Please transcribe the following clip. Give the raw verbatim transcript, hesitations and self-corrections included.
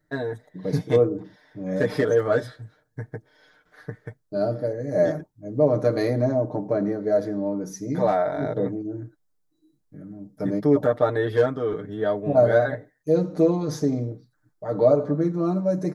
É, com a esposa. tem que É, levar. não, cara, é, é bom também, né? Uma companhia, viagem longa assim, super, Claro. né? Eu não- E também. tu tá planejando ir a algum Cara, lugar? eu tô assim, agora pro meio do ano vai ter